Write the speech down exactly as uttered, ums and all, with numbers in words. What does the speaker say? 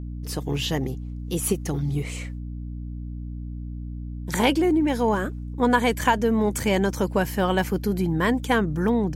ne sauront jamais, et c'est tant mieux. Règle numéro un, on arrêtera de montrer à notre coiffeur la photo d'une mannequin blonde